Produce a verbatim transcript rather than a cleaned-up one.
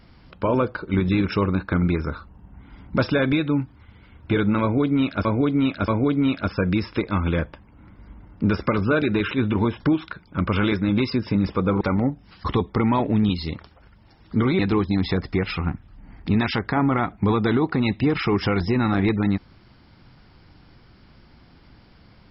палок людей у чорних камбезах. Пасля обеду пераднавагодні авагодні авагодні асабісты агляд. Да спортзалі дайшлі з другой спуск, а па жалезнай лесвіцы не спадаваў таму, хто прымаў унізе. Другі адрозніваўся ад першага. І наша камера была далёка не першая ў чарзе на наведванне